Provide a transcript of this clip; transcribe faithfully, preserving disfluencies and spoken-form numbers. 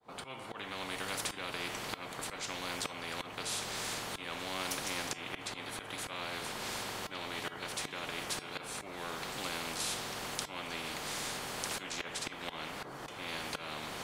twelve to forty millimeter f two point eight uh, professional lens on the Olympus E M one and the eighteen to fifty-five millimeter f two point eight to f four lens on the Fuji X T one. And um,